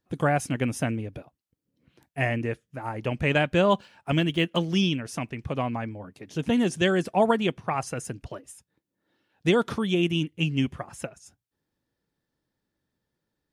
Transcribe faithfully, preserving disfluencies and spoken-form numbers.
the grass and they're going to send me a bill. And if I don't pay that bill, I'm going to get a lien or something put on my mortgage. The thing is, there is already a process in place. They're creating a new process.